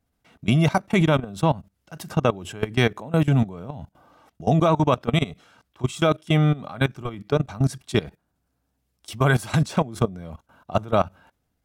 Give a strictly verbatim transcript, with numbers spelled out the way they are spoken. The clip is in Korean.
미니 핫팩이라면서 따뜻하다고 저에게 꺼내주는 거예요. 뭔가 하고 봤더니 도시락김 안에 들어있던 방습제. 기발해서 한참 웃었네요. 아들아,